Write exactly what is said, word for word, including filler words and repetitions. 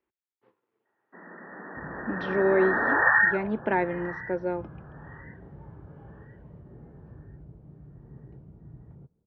Джой, я неправильно сказал.